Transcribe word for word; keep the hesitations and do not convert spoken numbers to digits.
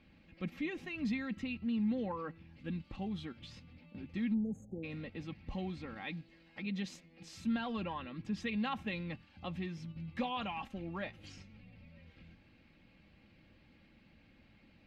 But few things irritate me more than posers. The dude in this game is a poser. I, I can just smell it on him, to say nothing of his god-awful riffs.